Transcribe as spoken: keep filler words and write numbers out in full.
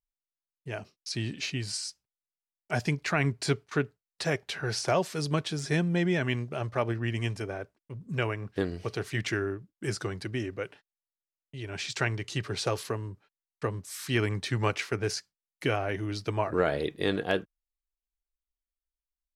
Yeah. See, she's, I think, trying to protect herself as much as him, maybe. I mean, I'm probably reading into that, knowing mm. what their future is going to be. But, you know, she's trying to keep herself from from feeling too much for this guy who's the mark. Right. And I,